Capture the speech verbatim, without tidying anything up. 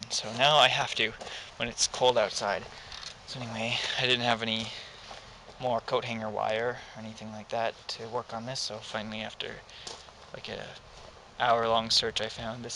So now I have to when it's cold outside. So anyway, I didn't have any more coat hanger wire or anything like that to work on this, so finally after like a hour long search I found this.